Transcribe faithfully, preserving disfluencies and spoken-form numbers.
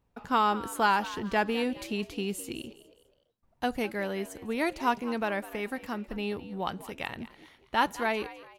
com slash W T T C. Okay, girlies, we are talking about our favorite company once again. That's right,